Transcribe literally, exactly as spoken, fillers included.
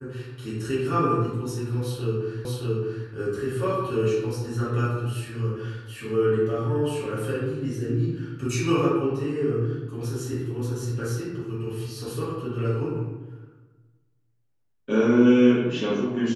qui est très grave avec des conséquences, heu heu heu, très fortes, heu, je pense des impacts sur, heu, sur, heu, les parents, sur la famille, les amis. Peux-tu me raconter, heu, comment ça s'est comment ça s'est passé pour que ton fils s'en sorte de la drogue? Heu, j'avoue que